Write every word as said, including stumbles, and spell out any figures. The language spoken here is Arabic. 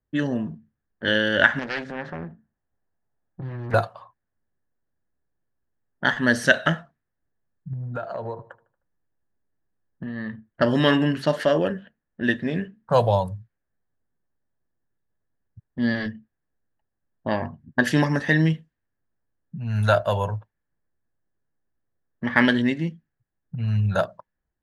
فيهم آه، احمد عز مثلا. لا. احمد السقا. لا برضه. مم. طب هما نجوم صف اول الاثنين؟ طبعا. امم اه هل فيهم احمد حلمي؟ مم، لا برضه. محمد هنيدي؟ مم، لا.